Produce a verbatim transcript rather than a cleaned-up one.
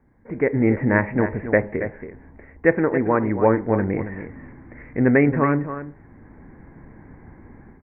to get an international perspective. Definitely one you won't want to miss. In the meantime,